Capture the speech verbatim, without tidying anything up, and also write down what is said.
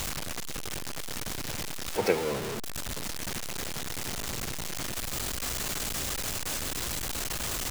お手頃に。